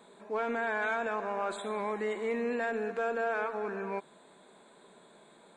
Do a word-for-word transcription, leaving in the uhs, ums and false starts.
وما على الرسول إلا البلاغ المبين.